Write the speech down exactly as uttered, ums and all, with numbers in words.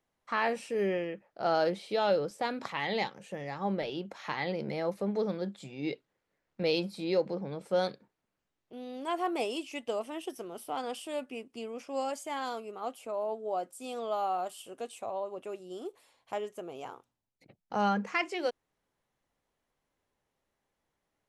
它是呃需要有三盘两胜，然后每一盘里面又分不同的局，每一局有不同的分。嗯，那它每一局得分是怎么算呢？是比比如说像羽毛球，我进了十个球我就赢，还是怎么样？呃，它这个